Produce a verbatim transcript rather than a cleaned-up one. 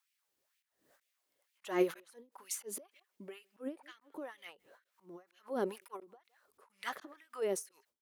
ড্ৰাইভাৰজনে কৈছে যে ব্ৰেকবোৰে কাম কৰা নাই। মই ভাবো আমি ক'ৰবাত খুন্দা খাবলৈ গৈ আছোঁ।